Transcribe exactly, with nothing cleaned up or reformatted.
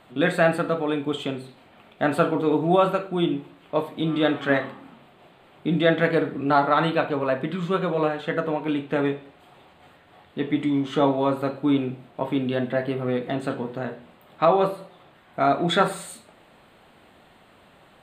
Let's answer the following questions. Answer করতে হবে, who was the queen of Indian track? Indian ট্র্যাকের না রানী কাকে বলা হয়? পিটি উষাকে বলা হয়, সেটা তোমাকে লিখতে হবে যে PT Usha was the queen of Indian track, এইভাবে অ্যান্সার করতে হয়। How was উষাস